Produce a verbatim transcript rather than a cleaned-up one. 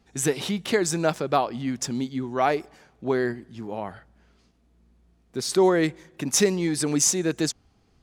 is that he cares enough about you to meet you right where you are. The story continues, and we see that this